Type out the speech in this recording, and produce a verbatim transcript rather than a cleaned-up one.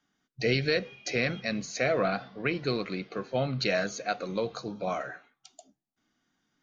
David, Tim and Sarah regularly perform jazz at the local bar.